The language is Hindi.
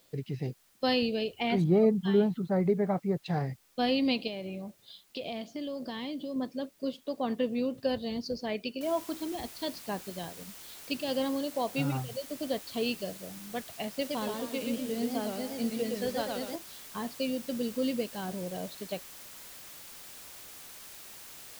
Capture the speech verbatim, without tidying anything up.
तरीके से। वही वही तो ऐसे ये लोग आए। इन्फ्लुएंस सोसाइटी पे काफी अच्छा है। वही मैं कह रही हूँ कि ऐसे लोग आए जो मतलब कुछ तो कंट्रीब्यूट कर रहे हैं सोसाइटी के लिए, और कुछ हमें अच्छा सिखाते जा रहे हैं। ठीक है, अगर हम उन्हें कॉपी भी हाँ कर रहे हैं तो कुछ अच्छा ही कर रहे हैं, बट ऐसे फालतू के इन्फ्लुएंस आते हैं, इन्फ्लुएंसर्स आते हैं, तो आज का यूथ तो बिल्कुल ही बेकार हो रहा है उसके चक्कर